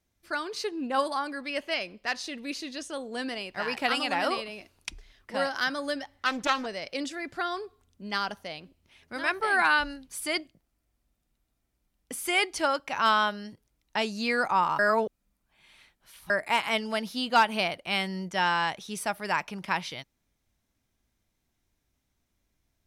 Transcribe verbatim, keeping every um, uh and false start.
Prone should no longer be a thing. That should we should just eliminate that. Are we cutting I'm it out? It. We're, I'm elim- I'm done with it. Injury prone, not a thing. Remember, a thing. um, Sid. Sid took um a year off, for, and when he got hit and uh, he suffered that concussion.